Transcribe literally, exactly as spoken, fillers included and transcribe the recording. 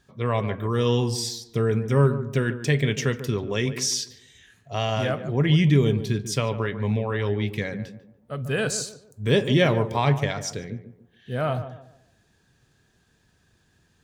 They're on the grills. They're in, they're they're taking a trip to the lakes. Uh, yep. What are you doing to celebrate Memorial Weekend? Of this. this? Yeah, we're podcasting. Yeah.